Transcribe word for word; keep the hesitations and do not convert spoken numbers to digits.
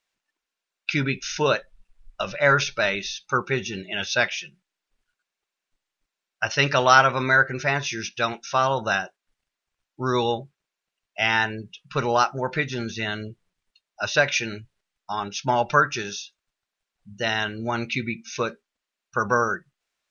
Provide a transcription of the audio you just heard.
cubic foot of airspace per pigeon in a section. I think a lot of American fanciers don't follow that rule and put a lot more pigeons in a section on small perches than one cubic foot per bird.